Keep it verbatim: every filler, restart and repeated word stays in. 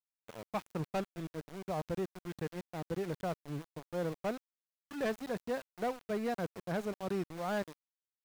فحص القلب المجهود عن طريق الفيتامين، عن طريق الأشعة تغيير القلب. كل هذه الأشياء لو بينت أن هذا المريض يعاني